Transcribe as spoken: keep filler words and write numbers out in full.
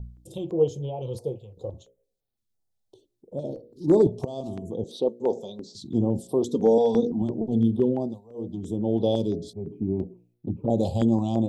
takeaways from the Idaho State game, Coach? Uh, really proud of, of several things. You know, first of all, when, when you go on the road, there's an old adage that you, you try to hang around